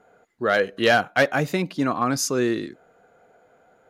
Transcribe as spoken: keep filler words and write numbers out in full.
Right. Yeah. I, I think, you know, honestly,